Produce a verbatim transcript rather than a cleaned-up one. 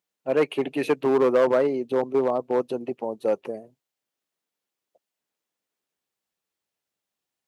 अरे खिड़की से दूर हो जाओ भाई, ज़ॉम्बी वहां बहुत जल्दी पहुंच जाते हैं।